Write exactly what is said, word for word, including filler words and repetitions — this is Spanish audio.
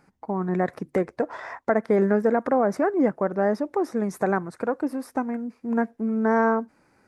con el arquitecto para que él nos dé la aprobación y de acuerdo a eso pues lo instalamos. Creo que eso es también una, una